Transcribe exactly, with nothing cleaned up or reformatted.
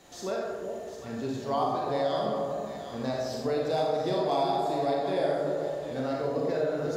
slip, and just drop it down, and that spreads out the gill box, see right there, and then I go look at it